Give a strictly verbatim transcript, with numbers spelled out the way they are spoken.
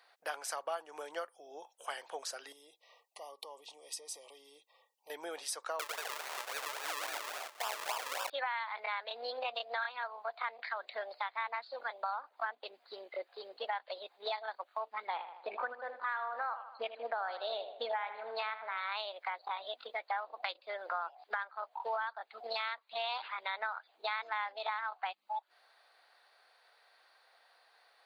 ดังชาวบ้านอยู่เมืองยอดอูแขวงพงศาลีกล่าวต่อวิทยุเอส เอส เสรีในมื้อวันที่ยี่สิบเก้าที่ว่าอันน่ะแม่นยิงเด็กน้อยเฮาบ่ทันเข้าถึงสาธารณสุขมันบ่ความเป็นจริงตัวจริงที่ว่าไปเฮ็ดเวียกแล้วก็พบนั่นแหละเป็นคนชนเผ่าเนาะเฮ็ดอยู่ดอยเด้ที่ว่ายุ่งยากหลายการสาเหตุที่เขาเจ้าบ่ไปถึงก็บางครอบครัวก็ทุกข์ยากแท้หั่นน่ะเนาะย่านว่าเวลาเฮาไป